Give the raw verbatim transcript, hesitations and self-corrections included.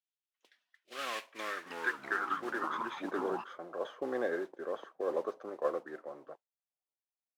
Tekki üheks suurimaks rissidega on rasvumine, eriti rasvkoe ladestamine kaelapiirkonda.